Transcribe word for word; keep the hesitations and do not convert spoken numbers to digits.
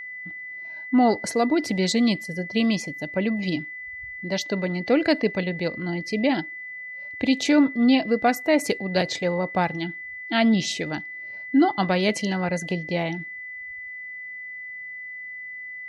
Мол, слабо тебе жениться за три месяца по любви. Да чтобы не только ты полюбил, но и тебя. Причем не в ипостаси удачливого парня, а нищего, но обаятельного разгильдяя.